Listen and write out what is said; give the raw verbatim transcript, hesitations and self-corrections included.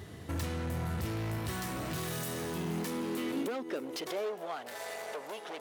Welcome to day one, the weekly